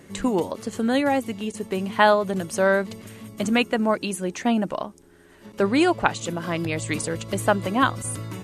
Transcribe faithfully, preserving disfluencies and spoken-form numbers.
tool to familiarize the geese with being held and observed and to make them more easily trainable. The real question behind Muir's research is something else.